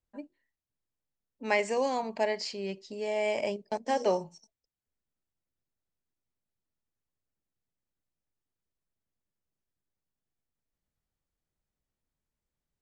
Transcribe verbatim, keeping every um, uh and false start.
Mas eu amo Paraty, aqui é, é encantador.